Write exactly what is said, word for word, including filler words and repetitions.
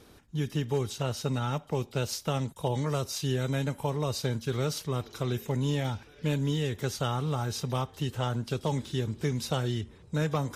อยู่ที่โบสถ์ศาสนาโปรเตสแตนต์ของรัสเซียในนครลอสแอนเจลิสรัฐแคลิฟอร์เนียแม้นมีเอกสารหลายฉบับที่ท่านจะต้องเขียนตื่มใส่ในบาง